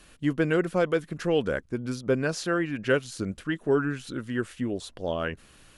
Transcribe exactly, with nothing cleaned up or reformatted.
You've been notified by the control deck that it has been necessary to jettison three quarters of your fuel supply.